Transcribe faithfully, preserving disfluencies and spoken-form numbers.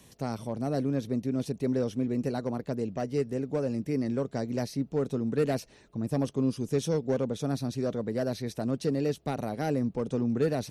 Esta jornada, el lunes veintiuno de septiembre de dos mil veinte, en la comarca del Valle del Guadalentín, en Lorca, Águilas y Puerto Lumbreras. Comenzamos con un suceso. Cuatro personas han sido atropelladas esta noche en el Esparragal, en Puerto Lumbreras.